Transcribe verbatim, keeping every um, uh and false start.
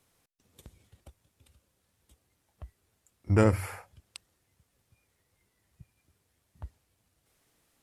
neuf